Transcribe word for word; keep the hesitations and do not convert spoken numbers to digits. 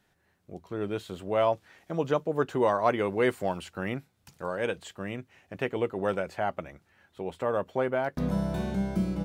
We'll clear this as well, and we'll jump over to our audio waveform screen, or our edit screen, and take a look at where that's happening. So we'll start our playback.